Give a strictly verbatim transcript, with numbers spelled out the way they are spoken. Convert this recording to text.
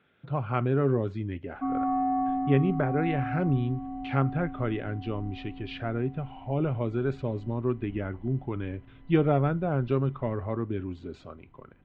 تا همه را راضی نگه دارم. یعنی برای همین کمتر کاری انجام میشه که شرایط حال حاضر سازمان رو دگرگون کنه یا روند انجام کارها رو به روز رسانی کنه.